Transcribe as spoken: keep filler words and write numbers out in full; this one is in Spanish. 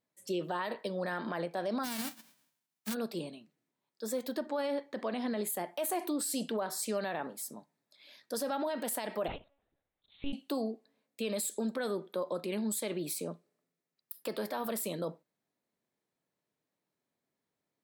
llevar en una maleta de mano, no lo tienen. Entonces tú te, puedes, te pones a analizar, esa es tu situación ahora mismo. Entonces vamos a empezar por ahí. Si tú tienes un producto o tienes un servicio que tú estás ofreciendo,